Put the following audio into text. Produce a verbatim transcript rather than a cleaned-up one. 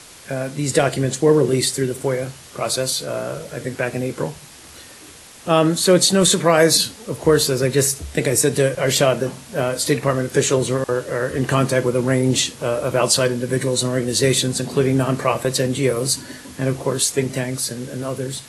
Uh, these documents were released through the FOIA process, uh, I think back in April. Um, so it's no surprise, of course, as I just think I said to Arshad, that uh, State Department officials are, are in contact with a range uh, of outside individuals and organizations, including nonprofits, N G Os, and of course think tanks and, and others.